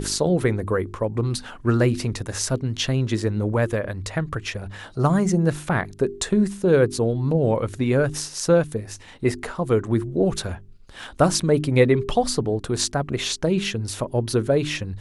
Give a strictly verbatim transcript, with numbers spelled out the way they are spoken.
solving the great problems relating to the sudden changes in the weather and temperature lies in the fact that two-thirds or more of the Earth's surface is covered with water, thus making it impossible to establish stations for observation